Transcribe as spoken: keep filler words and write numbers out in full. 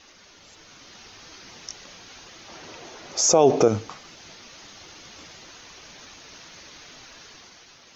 салта